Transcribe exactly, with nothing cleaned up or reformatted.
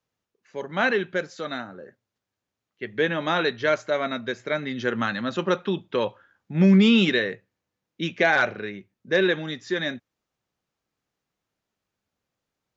formare il personale, che bene o male già stavano addestrando in Germania, ma soprattutto munire i carri delle munizioni